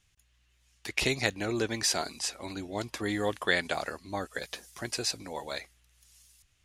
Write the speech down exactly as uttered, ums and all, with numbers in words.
The king had no living sons, only one three-year-old granddaughter, Margaret, Princess of Norway.